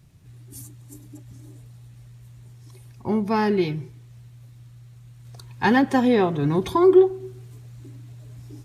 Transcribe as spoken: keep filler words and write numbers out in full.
On va aller à l'intérieur de notre angle.